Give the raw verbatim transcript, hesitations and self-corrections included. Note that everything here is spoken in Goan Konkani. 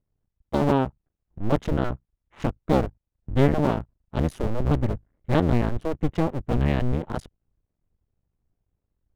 तवा, मचना, शक्कर, बेडवा आणि सोनभद्र ह्या न्हंयांचो तिच्या उपन्हयांनी आस्पाव